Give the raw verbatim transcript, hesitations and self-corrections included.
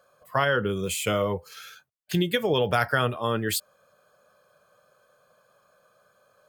prior to the show. Can you give a little background on yourself?